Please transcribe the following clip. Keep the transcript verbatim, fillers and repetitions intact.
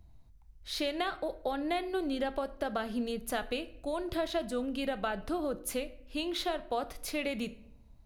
সেনা ও অন্যান্য নিরাপত্তা বাহিনীর চাপে কোণঠাসা জঙ্গিরা বাধ্য হচ্ছে হিংসার পথ ছেড়ে দিতে।